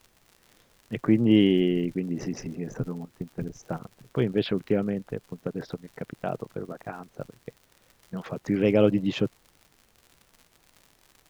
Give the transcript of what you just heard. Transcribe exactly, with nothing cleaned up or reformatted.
E quindi, quindi sì, sì, sì, è stato molto interessante. Poi invece ultimamente, appunto adesso mi è capitato per vacanza, perché mi ho fatto il regalo di diciotto